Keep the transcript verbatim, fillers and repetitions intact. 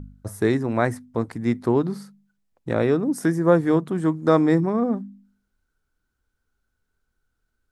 seis, o mais punk de todos. E aí eu não sei se vai vir outro jogo da mesma,